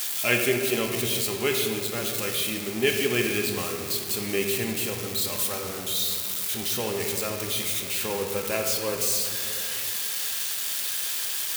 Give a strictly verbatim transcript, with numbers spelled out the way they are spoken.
I think, you know, because she's a witch and it's magic, like, she manipulated his mind to make him kill himself rather than just controlling it, because I don't think she could control it, but that's what's...